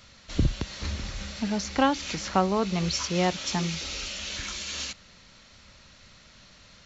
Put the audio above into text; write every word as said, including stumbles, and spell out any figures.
раскраски с холодным сердцем